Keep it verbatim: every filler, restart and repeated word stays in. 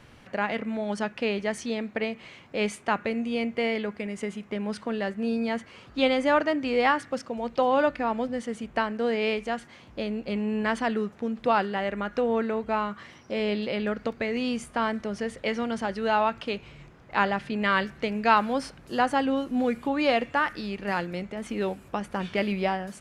hermosa, que ella siempre está pendiente de lo que necesitemos con las niñas, y en ese orden de ideas, pues como todo lo que vamos necesitando de ellas en, en una salud puntual, la dermatóloga, el, el ortopedista, entonces eso nos ayudaba a que a la final tengamos la salud muy cubierta y realmente han sido bastante aliviadas.